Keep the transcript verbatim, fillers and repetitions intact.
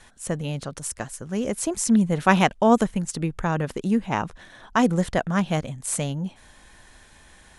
said the angel disgustedly. "It seems to me that if I had all the things to be proud of that you have, I'd lift up my head and sing."